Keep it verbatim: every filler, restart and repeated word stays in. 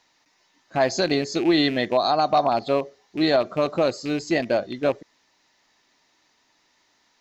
凯瑟琳是位于美国阿拉巴马州威尔科克斯县的一个